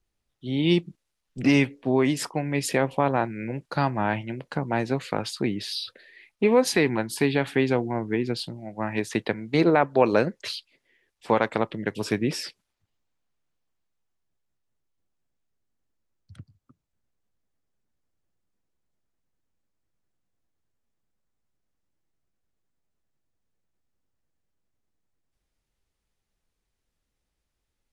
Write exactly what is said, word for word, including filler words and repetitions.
E depois comecei a falar, nunca mais, nunca mais eu faço isso. E você, mano, você já fez alguma vez assim, alguma receita mirabolante, fora aquela primeira que você disse?